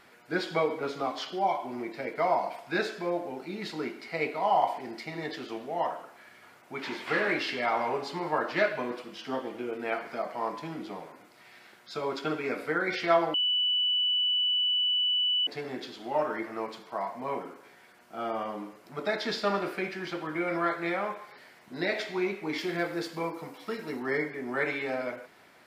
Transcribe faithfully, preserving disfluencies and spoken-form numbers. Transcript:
This boat does not squat when we take off. This boat will easily take off in ten inches of water, which is very shallow, and some of our jet boats would struggle doing that without pontoons on them. So it's going to be a very shallow ten inches of water, even though it's a prop motor. Um, but that's just some of the features that we're doing right now. Next week we should have this boat completely rigged and ready uh,